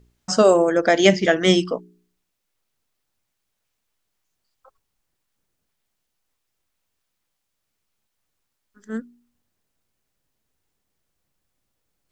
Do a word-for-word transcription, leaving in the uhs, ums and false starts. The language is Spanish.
caso, lo que haría es ir al médico. Ujú.